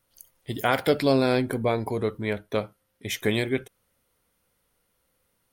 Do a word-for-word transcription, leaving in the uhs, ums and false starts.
Egy ártatlan leányka bánkódott miatta, és könyörgött,